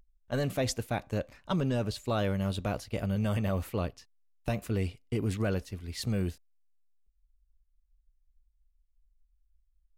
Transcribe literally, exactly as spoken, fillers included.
and then face the fact that I'm a nervous flyer and I was about to get on a nine-hour flight. Thankfully, it was relatively smooth.